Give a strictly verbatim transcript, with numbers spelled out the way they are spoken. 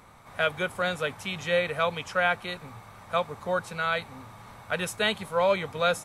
have good friends like T J to help me track it and help record tonight. And I just thank you for all your blessings.